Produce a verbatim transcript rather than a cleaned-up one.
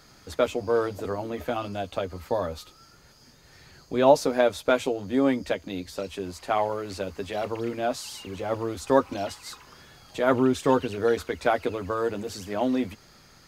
special birds that are only found in that type of forest. We also have special viewing techniques such as towers at the Jabiru nests, the Jabiru stork nests. Jabiru stork is a very spectacular bird, and this is the only